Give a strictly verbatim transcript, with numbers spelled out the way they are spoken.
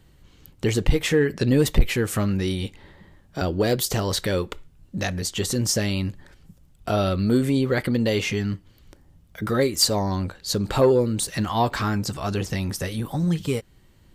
There's a picture, the newest picture from the uh, Webb's telescope that is just insane. A movie recommendation, a great song, some poems, and all kinds of other things that you only get